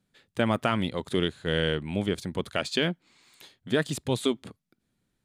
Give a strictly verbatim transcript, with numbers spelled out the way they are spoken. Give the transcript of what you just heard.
tematami, o których mówię w tym podcaście, w jaki sposób